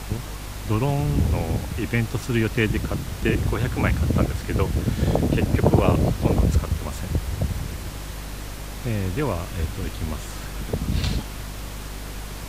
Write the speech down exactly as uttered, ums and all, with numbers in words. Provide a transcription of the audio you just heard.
ドローンのイベントする予定で買ってごひゃくまい買ったんですけど、結局はほとんど使ってません。えー、では、えーと、いきます。